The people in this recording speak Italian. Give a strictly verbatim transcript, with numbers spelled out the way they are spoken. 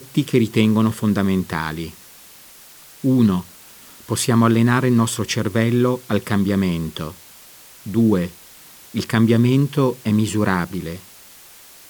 che ritengono fondamentali. uno. Possiamo allenare il nostro cervello al cambiamento. due. Il cambiamento è misurabile.